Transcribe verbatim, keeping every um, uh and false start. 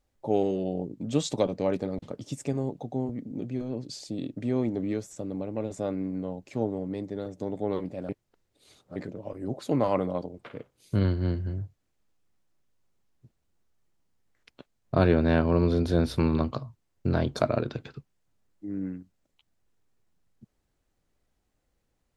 こう、女子とかだと割となんか、行きつけのここの美容師、美容院の美容師さんの〇〇さんの今日のメンテナンスどうのこうのみたいな、だけど、あ、よくそんなんあるなと思って。うんうんうん。あるよね。俺も全然そのなんか、ないからあれだけど。うん。